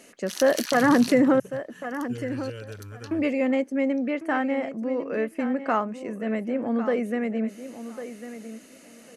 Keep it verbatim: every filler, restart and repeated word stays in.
Tarantino, Tarantino bir yönetmenin bir tane bu e, filmi kalmış izlemediğim. Onu da izlemediğim. Onu da izlemediğim.